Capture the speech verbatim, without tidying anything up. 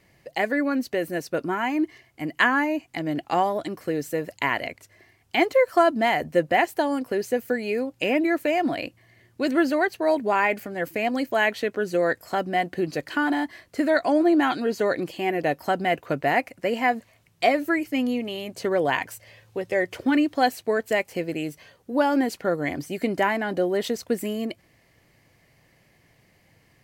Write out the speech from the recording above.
Everyone's business but mine, and I am an all-inclusive addict. Enter Club Med, the best all-inclusive for you and your family. With resorts worldwide, from their family flagship resort, Club Med Punta Cana, to their only mountain resort in Canada, Club Med Quebec, they have everything you need to relax. With their twenty plus sports activities, wellness programs, you can dine on delicious cuisine.